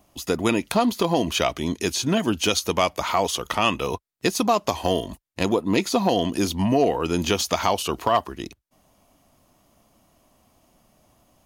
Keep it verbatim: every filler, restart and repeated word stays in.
that when it comes to home shopping, it's never just about the house or condo. It's about the home. And what makes a home is more than just the house or property.